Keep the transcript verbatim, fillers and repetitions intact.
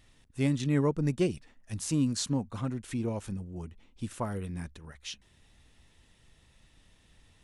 The engineer opened the gate, and seeing smoke a hundred feet off in the wood, he fired in that direction.